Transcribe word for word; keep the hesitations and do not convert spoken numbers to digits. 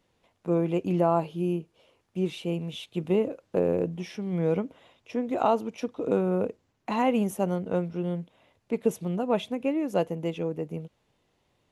böyle ilahi bir şeymiş gibi e, düşünmüyorum. Çünkü az buçuk e, her insanın ömrünün bir kısmında başına geliyor zaten dejavu dediğimiz.